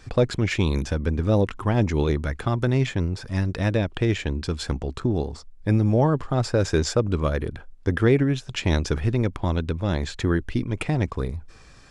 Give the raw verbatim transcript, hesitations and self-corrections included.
Plex machines have been developed gradually by combinations and adaptations of simple tools, and the more a process is subdivided, the greater is the chance of hitting upon a device to repeat mechanically